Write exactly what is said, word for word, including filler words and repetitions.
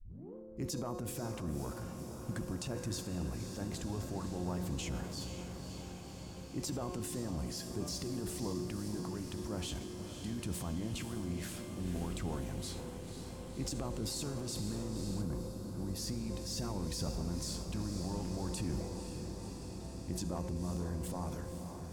It's about the factory worker who could protect his family thanks to affordable life insurance. It's about the families that stayed afloat during the Great Depression due to financial relief and moratoriums. It's about the service men and women who received salary supplements during World War Two. It's about the mother and father